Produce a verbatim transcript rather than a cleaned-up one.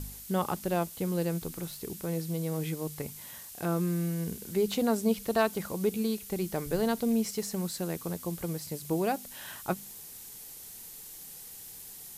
No a teda těm lidem to prostě úplně změnilo životy. Um, většina z nich teda těch obydlí, který tam byli na tom místě, se museli jako nekompromisně zbourat a